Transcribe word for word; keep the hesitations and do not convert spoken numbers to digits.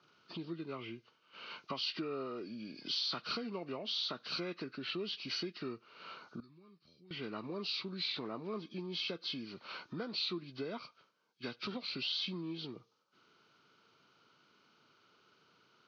niveau de l'énergie. Parce que ça crée une ambiance, ça crée quelque chose qui fait que le moindre projet, la moindre solution, la moindre initiative, même solidaire, il y a toujours ce cynisme.